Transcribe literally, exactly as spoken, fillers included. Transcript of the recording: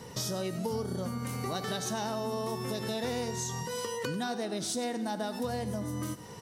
Soy burro o atrasado, ¿qué querés? No debe ser nada bueno